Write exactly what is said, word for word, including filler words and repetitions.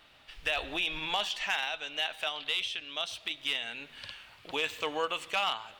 that we must have, and that foundation must begin with the Word of God.